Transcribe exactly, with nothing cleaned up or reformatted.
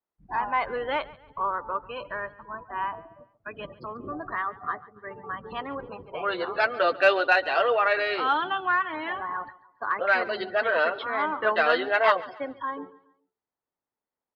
I might lose it, or broke it, or something like that, or get it stolen from the crowd. I can bring my cannon with me today. Không có vịnh cánh được, kêu người ta chở nó qua đây đi. Ờ, nó qua nè. So I can take a picture and film them at the same time.